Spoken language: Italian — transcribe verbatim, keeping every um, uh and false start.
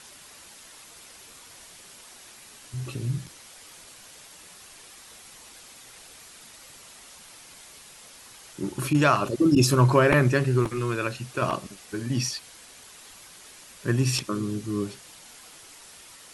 Ok. Figata, quindi sono coerenti anche con il nome della città. Bellissimo, bellissima come cosa.